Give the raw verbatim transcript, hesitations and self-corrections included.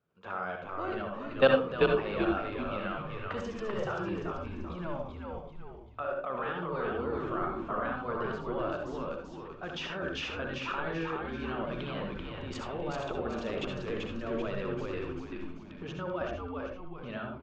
Tired, tired, you know, they'll they'll pay up, you know, because it's always, I mean, you know, uh, around where we're from, around where this was, a church, an entire, you know, again, these whole last organizations, there's no way they would do. There's no way, you know.